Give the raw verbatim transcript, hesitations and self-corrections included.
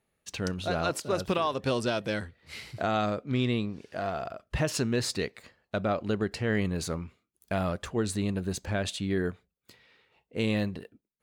terms uh, out. Let's let's uh, put all the pills out there. Uh, meaning uh, pessimistic about libertarianism uh, towards the end of this past year. And